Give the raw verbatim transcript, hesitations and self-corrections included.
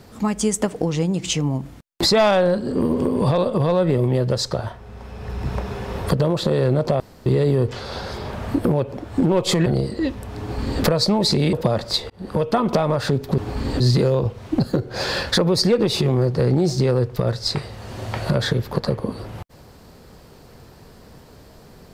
Хматистов уже ни к чему. Вся в голове у меня доска. Потому что Наталья, я ее вот ночью проснулся и партию. Вот там, там ошибку сделал. Чтобы в следующем это не сделать партии. Ошибку такую.